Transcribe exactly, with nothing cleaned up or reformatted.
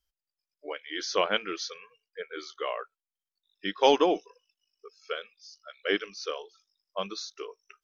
When he saw Henderson in his guard, he called over the fence and made himself understood.